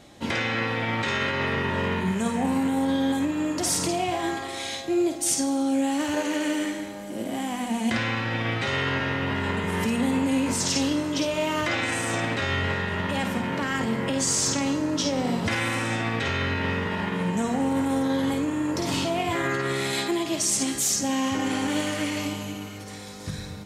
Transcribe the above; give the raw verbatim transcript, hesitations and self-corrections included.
No one will understand, and it's alright. I'm feeling these changes. Everybody is strangers. No one will lend a hand, and I guess that's life.